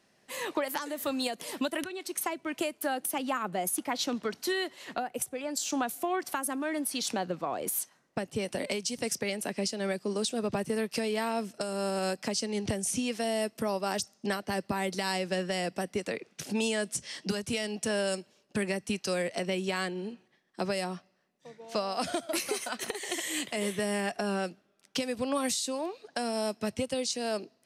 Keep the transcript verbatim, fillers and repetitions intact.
Kur e thanë dhe fëmijët. Më tregoni që kësaj përket kësaj jave, si ka qenë për ty, eksperiencë shumë e fortë, faza më e rëndësishme The Voice. Patjetër, e gjithë eksperienca ka qenë e mrekullueshme, por patjetër kjo javë uh, ka qenë intensive, prova është nata e parë live dhe patjetër fëmijët duhet jenë të përgatitur edhe janë, apo jo? Po. Edhe uh, kemi punuar shumë, uh, patjetër që